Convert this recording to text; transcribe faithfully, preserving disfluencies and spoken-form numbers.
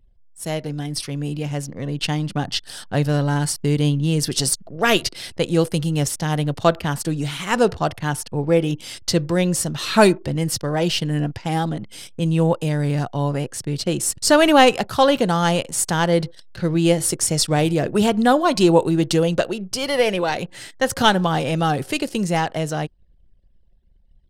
sadly, mainstream media hasn't really changed much over the last thirteen years, which is great that you're thinking of starting a podcast, or you have a podcast already, to bring some hope and inspiration and empowerment in your area of expertise. So anyway, a colleague and I started Career Success Radio. We had no idea what we were doing, but we did it anyway. That's kind of my M O. Figure things out as I